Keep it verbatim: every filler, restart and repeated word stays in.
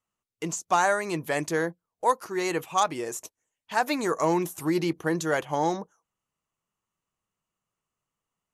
Inspiring inventor or creative hobbyist, having your own three D printer at home